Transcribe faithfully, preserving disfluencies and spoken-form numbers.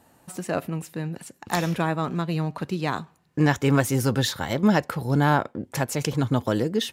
des Eröffnungsfilms, Adam Driver und Marion Cotillard. Nach dem, was Sie so beschreiben, hat Corona tatsächlich noch eine Rolle gespielt?